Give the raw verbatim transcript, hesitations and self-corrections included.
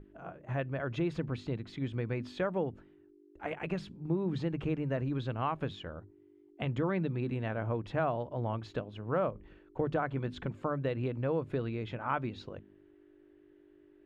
uh, had, or Jason Burstyn, excuse me, made several, I, I guess, moves indicating that he was an officer, and during the meeting at a hotel along Stelzer Road. Court documents confirmed that he had no affiliation, obviously,